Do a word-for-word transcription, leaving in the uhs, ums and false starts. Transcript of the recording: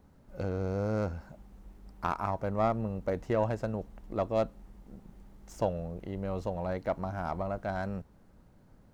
เออเอาเอาเป็นว่ามึงไปเที่ยวให้สนุกแล้วก็ส่งอีเมลส่งอะไรกลับมาหาบ้างละกัน